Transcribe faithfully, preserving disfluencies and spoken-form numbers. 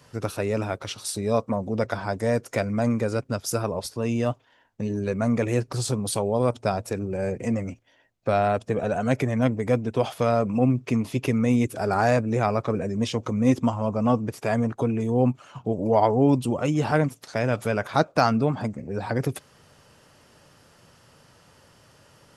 تتخيلها كشخصيات موجودة، كحاجات، كالمانجا ذات نفسها الأصلية. المانجا اللي هي القصص المصورة بتاعت ال- الأنمي. فبتبقى الأماكن هناك بجد تحفة. ممكن في كمية ألعاب ليها علاقة بالأنيميشن، وكمية مهرجانات بتتعمل كل يوم، و- وعروض، وأي حاجة أنت تتخيلها في بالك. حتى عندهم حاج... الحاجات